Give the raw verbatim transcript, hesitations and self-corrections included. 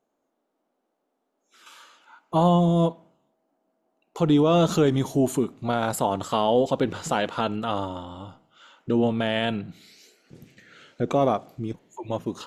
เออพอดีว่าเคยมีครูฝึกมาสอนเขาเขาเป็นสายพันธุ์อ่าโดเบอร์แมนแล้วก็แบบมีครูฝึกมาฝึก